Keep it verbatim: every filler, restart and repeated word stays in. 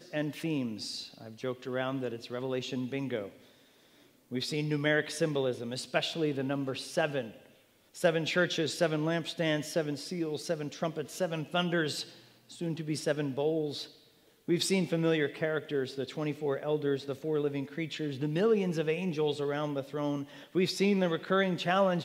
and themes. I've joked around that it's Revelation bingo. We've seen numeric symbolism, especially the number seven. Seven churches, seven lampstands, seven seals, seven trumpets, seven thunders, soon to be seven bowls. We've seen familiar characters, the twenty-four elders, the four living creatures, the millions of angels around the throne. We've seen the recurring challenge